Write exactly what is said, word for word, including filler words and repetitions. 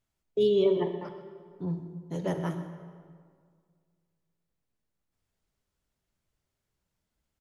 Sí, es verdad. Mm, es verdad.